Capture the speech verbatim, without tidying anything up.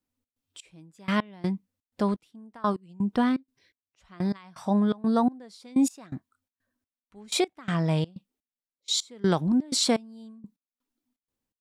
全家人都听到云端传来轰隆隆的声响，不是打雷，是龙的声音。